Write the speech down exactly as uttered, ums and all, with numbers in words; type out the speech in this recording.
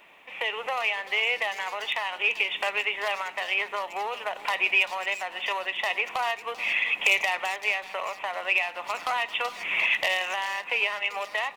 سه روز آینده در نوار شرقی کشور به ویژه در منطقه زابل پدیده غالب وزش باد شدید خواهد بود که در بعضی از ساعات سبب گرد و خاک خواهد شد و طی همین مدت